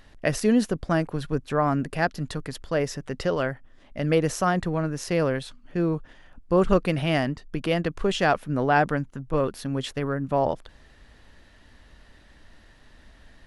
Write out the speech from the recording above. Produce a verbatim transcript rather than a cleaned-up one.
As soon as the plank was withdrawn, the captain took his place at the tiller and made a sign to one of the sailors, who, boat-hook in hand, began to push out from the labyrinth of boats in which they were involved.